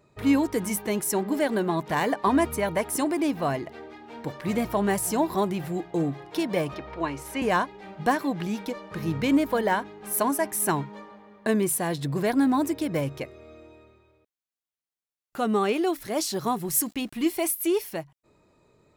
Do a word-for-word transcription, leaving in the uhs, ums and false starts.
plus haute distinction gouvernementale en matière d'action bénévole. Pour plus d'informations, rendez-vous au québec.ca barre oblique prix bénévolat sans accent. Un message du gouvernement du Québec. Comment HelloFresh rend vos soupers plus festifs?